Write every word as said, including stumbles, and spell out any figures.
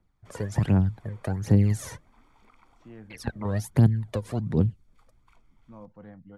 se encerraban. Entonces, Sí, es, eso no es tanto fútbol. no, por ejemplo,